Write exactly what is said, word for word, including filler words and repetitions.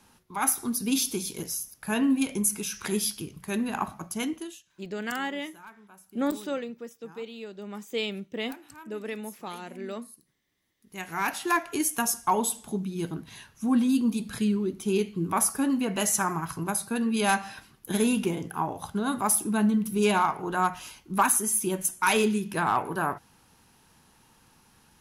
was uns wichtig ist, können wir ins Gespräch gehen, können wir auch authentisch di donare non solo in questo periodo, ma sempre dovremmo farlo. Der Ratschlag ist das Ausprobieren. Wo liegen die Prioritäten? Was können wir besser machen? Was können wir regeln auch? Ne? Was übernimmt wer? Oder was ist jetzt eiliger? Oder